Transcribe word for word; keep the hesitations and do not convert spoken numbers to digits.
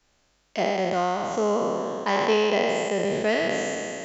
and uh so I think that's the difference